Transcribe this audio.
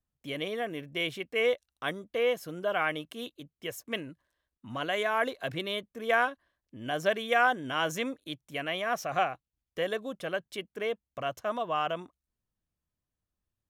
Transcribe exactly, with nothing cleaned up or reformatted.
इत्यनेन निर्देशिते अन्टे सुन्दराणिकी इत्यस्मिन् मलयाळिअभिनेत्र्या नज़रिया नाज़िम् इत्यनया सह तेलुगुचलच्चित्रे प्रथमवारम्